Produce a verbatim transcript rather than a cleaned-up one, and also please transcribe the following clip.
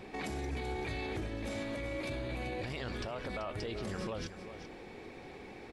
Man, talk about taking your pleasure.